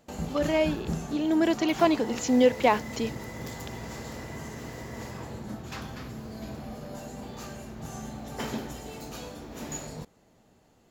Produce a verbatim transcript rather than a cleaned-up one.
Vorrei il numero telefonico del signor Piatti.